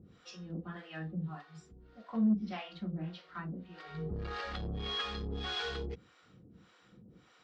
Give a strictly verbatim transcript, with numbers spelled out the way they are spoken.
to one of the open homes. Call me today to arrange a private viewing.